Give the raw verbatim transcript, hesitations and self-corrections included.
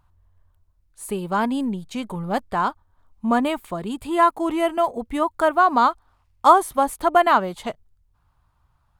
સેવાની નીચી ગુણવત્તા મને ફરીથી આ કુરિયરનો ઉપયોગ કરવામાં અસ્વસ્થ બનાવે છે.